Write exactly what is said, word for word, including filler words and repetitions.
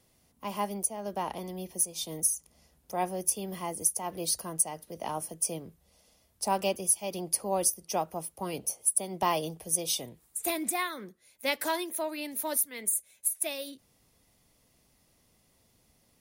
I have intel about enemy positions. Bravo team has established contact with Alpha team. Target is heading towards the drop-off point. Stand by in position. Stand down! They're calling for reinforcements. Stay...